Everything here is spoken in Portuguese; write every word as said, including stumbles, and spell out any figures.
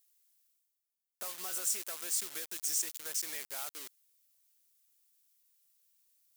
Mas assim, talvez se o Bento dezesseis tivesse negado